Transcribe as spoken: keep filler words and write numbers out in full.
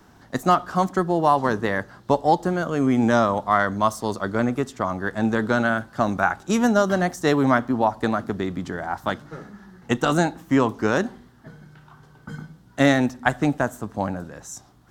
It's not comfortable while we're there, but ultimately we know our muscles are going to get stronger and they're going to come back. Even though the next day we might be walking like a baby giraffe. Like, it doesn't feel good. And I think that's the point of this.